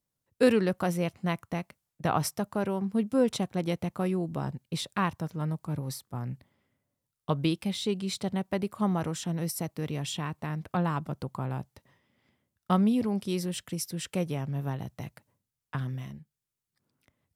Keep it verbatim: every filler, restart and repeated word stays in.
Örülök azért nektek, de azt akarom, hogy bölcsek legyetek a jóban, és ártatlanok a rosszban. A békesség istene pedig hamarosan összetöri a sátánt a lábatok alatt. A mi Urunk Jézus Krisztus kegyelme veletek. Ámen.